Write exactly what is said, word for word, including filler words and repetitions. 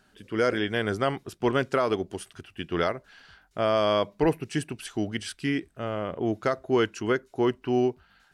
титуляр или не, не знам. Според мен трябва да го пуснат като титуляр. А, просто чисто психологически а, Лукако е човек, който